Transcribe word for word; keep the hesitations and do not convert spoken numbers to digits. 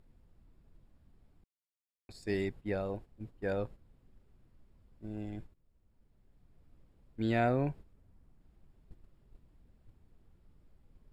No sé, piado, un piado. Eh, miado,